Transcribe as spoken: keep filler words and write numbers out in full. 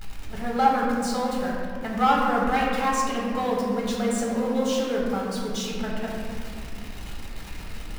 But her lover consoled her, and brought her a bright casket of gold in which lay some oval sugar plums, which she partook.